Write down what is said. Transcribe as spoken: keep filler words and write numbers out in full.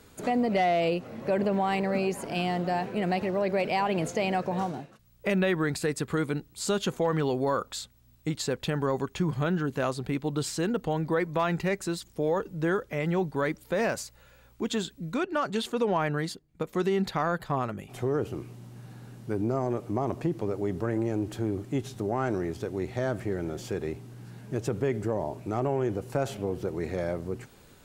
Spend the day, go to the wineries, and uh, you know, make it a really great outing and stay in Oklahoma. And neighboring states have proven such a formula works. Each September, over two hundred thousand people descend upon Grapevine, Texas for their annual Grape Fest, which is good not just for the wineries, but for the entire economy. Tourism, the amount of people that we bring into each of the wineries that we have here in the city, it's a big draw. Not only the festivals that we have, which